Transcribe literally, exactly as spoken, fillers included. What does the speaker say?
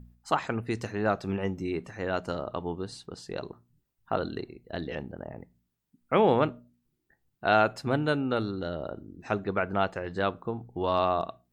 صح انه في تحليلات من عندي تحليلات ابو بس بس يلا هذا اللي اللي عندنا يعني. عموما اتمنى ان الحلقه بعد نالت اعجابكم و